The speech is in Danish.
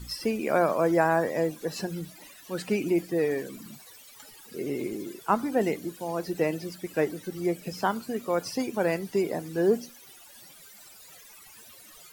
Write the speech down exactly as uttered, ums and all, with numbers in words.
se, og, og jeg er sådan måske lidt øh, øh, ambivalent i forhold til dannelsesbegrebet, fordi jeg kan samtidig godt se, hvordan det er med